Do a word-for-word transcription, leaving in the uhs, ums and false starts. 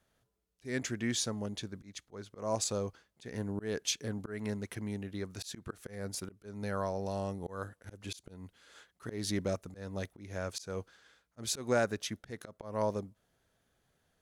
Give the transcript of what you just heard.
to introduce someone to the Beach Boys, but also to enrich and bring in the community of the super fans that have been there all along or have just been crazy about the band like we have. So I'm so glad that you pick up on all the